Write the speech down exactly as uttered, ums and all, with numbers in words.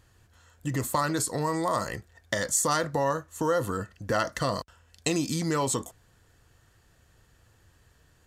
You can find us online at sidebar forever dot com. Any emails or